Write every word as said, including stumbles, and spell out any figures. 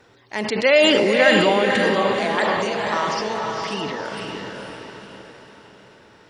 And today we are going to look at the Apostle Peter.